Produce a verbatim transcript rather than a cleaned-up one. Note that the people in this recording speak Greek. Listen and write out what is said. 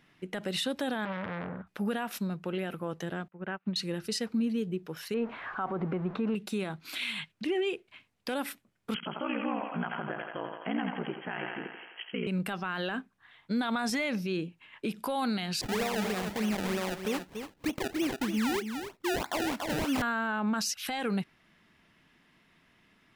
Τα περισσότερα που γράφουμε πολύ αργότερα, που γράφουν οι συγγραφείς, έχουν ήδη εντυπωθεί από την παιδική ηλικία. Δηλαδή, τώρα προσπαθώ λίγο να φανταστώ έναν κοριτσάκι στην Καβάλα να μαζεύει εικόνες, λόγια από το μυαλό του και κάποια στιγμή να μας φέρουν